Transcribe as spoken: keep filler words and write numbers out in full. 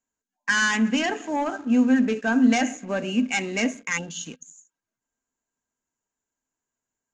and therefore you will become less worried and less anxious.